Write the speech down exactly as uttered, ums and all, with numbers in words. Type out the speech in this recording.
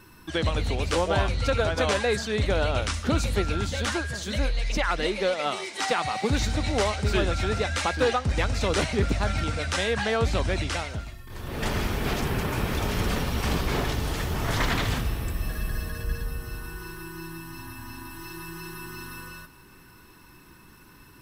对方的左手。我们这个这个类似一个呃 crucifix 是十字十字架的一个呃架法，不是十字布哦，另外一种十字架，把对方两手都给摊平了，没没有手可以抵抗了。